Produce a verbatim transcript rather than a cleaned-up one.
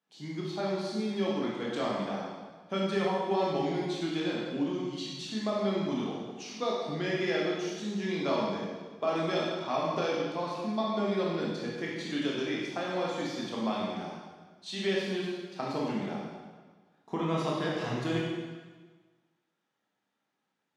긴급 사용 승인 여부를 결정합니다. 현재 확보한 먹는 치료제는 모두 이십칠만 명분으로 추가 구매 계약을 추진 중인 가운데 빠르면 다음 달부터 삼만 명이 넘는 재택치료자들이 사용할 수 있을 전망입니다. 씨비에스 뉴스 장성주입니다. 코로나 사태 반전이